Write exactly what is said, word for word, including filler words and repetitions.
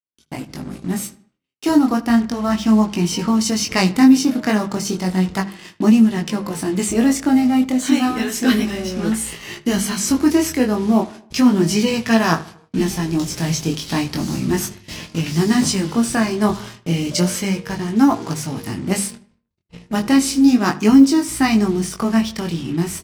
きたいと思います。今日のご担当は兵庫県司法書士会伊丹支部からお越しいただいた森村京子さんです。よろしくお願いいたします。はい、よろしくお願いします。では早速ですけども、今日の事例から皆さんにお伝えしていきたいと思います。えー、ななじゅうごさいの、えー、女性からのご相談です。私にはよんじゅっさいの息子が一人います。